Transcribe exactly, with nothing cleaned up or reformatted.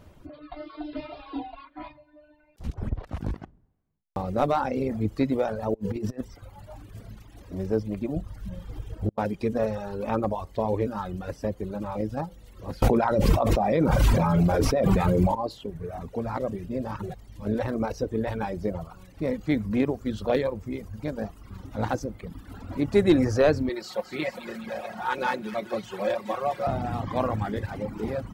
اه ده بقى ايه بيبتدي بقى الاول بإزاز، الإزاز بيجيبه وبعد كده انا بقطعه هنا على المقاسات اللي انا عايزها، بس كل حاجه بتتقطع هنا على المقاسات، يعني المقص وكل حاجه بايدينا احنا، اللي احنا المقاسات اللي احنا عايزينها بقى، في في كبير وفي صغير وفي كده على حسب كده. يبتدي الازاز من الصفيح، انا عندي مكبس صغير بره بغرم عليه الحاجات ديت.